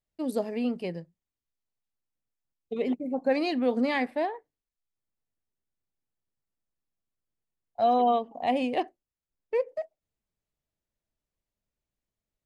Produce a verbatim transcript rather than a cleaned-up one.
وظاهرين كده. طب انت فكريني بالاغنيه، عارفاها؟ اه، ايوه.